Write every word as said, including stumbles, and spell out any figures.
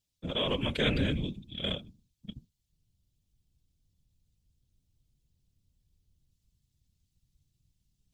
أقرب مكان ال-